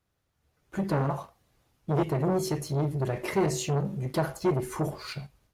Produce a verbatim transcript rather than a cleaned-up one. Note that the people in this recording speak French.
Plus tard, il est à l'initiative de la création du quartier des Fourches.